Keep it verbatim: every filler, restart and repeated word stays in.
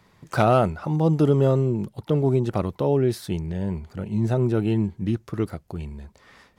한 번 들으면 어떤 곡인지 바로 떠올릴 수 있는 그런 인상적인 리프를 갖고 있는